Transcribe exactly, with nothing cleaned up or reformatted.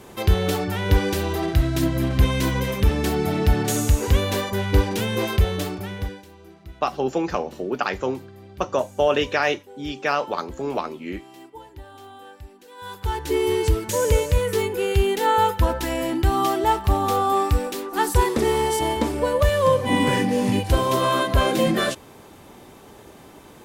八號風球好大風，北角玻璃街依家橫風橫雨。